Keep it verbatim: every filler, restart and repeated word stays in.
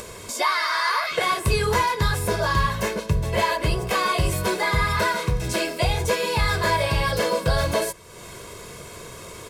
Já, Brasil é nosso lar, pra brincar e estudar, de verde e amarelo vamos.